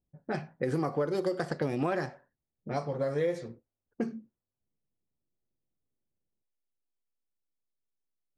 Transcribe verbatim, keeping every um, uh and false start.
Eso me acuerdo, yo creo que hasta que me muera. Me voy a acordar de eso.